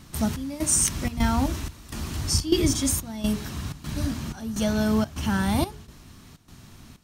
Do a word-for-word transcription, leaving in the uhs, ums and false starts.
fluffiness right now. She is just like a yellow cat.